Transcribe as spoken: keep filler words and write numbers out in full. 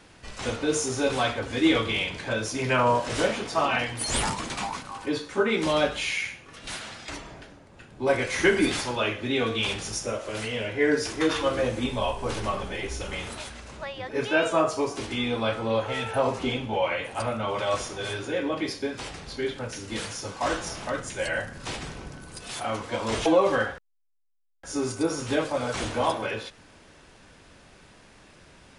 that this is in like a video game, because, you know, Adventure Time is pretty much like a tribute to like video games and stuff. I mean, you know, here's here's my man Beemo, I'll put him on the base. I mean, if that's not supposed to be like a little handheld Game Boy, I don't know what else it is. Hey, Lumpy Spin Space Prince is getting some hearts hearts there. I've got a little pull over. This is this is definitely like a gauntlet.